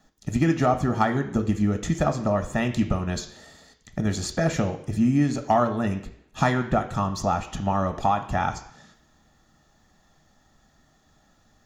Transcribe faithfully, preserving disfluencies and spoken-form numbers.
If you get a job through Hired, they'll give you a two thousand dollars thank you bonus. And there's a special. If you use our link, hired.com slash tomorrow podcast,